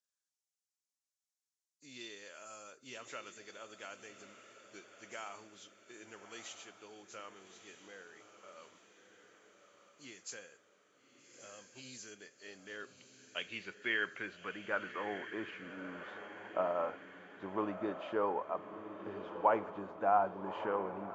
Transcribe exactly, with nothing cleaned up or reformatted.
Yeah, uh, yeah. I'm trying to think of the other guy. I think the, the the guy who was in the relationship the whole time and was getting married. Um, yeah, Ted. Um, he's in in there, like he's a therapist, but he got his own issues. Uh, it's a really good show. I, his wife just died in the show, and he